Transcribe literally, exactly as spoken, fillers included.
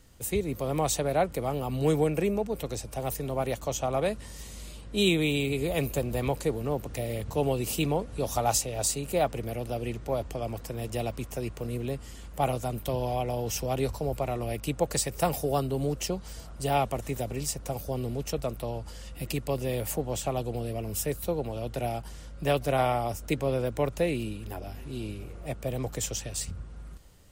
Es decir, y podemos aseverar que van a muy buen ritmo, puesto que se están haciendo varias cosas a la vez. Y, y entendemos que, bueno, que como dijimos, y ojalá sea así, que a primeros de abril pues podamos tener ya la pista disponible para tanto a los usuarios como para los equipos, que se están jugando mucho, ya a partir de abril se están jugando mucho, tanto equipos de fútbol sala como de baloncesto, como de otra de otros tipos de deportes, y nada, y esperemos que eso sea así.